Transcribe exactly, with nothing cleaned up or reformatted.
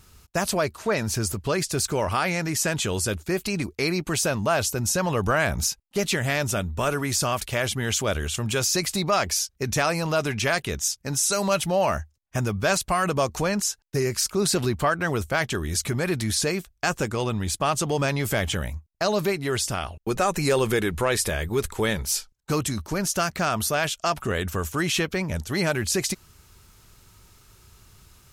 That's why Quince is the place to score high-end essentials at fifty to eighty percent less than similar brands. Get your hands on buttery soft cashmere sweaters from just sixty bucks, Italian leather jackets, and so much more. And the best part about Quince, they exclusively partner with factories committed to safe, ethical, and responsible manufacturing. Elevate your style without the elevated price tag with Quince. Go to quince.com slash upgrade for free shipping and three sixty